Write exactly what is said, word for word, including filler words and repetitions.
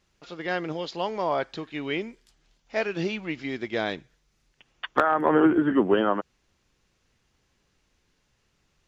After the game, and Horst Longmire took you in. How did he review the game? Um, I mean, it was a good win. I mean,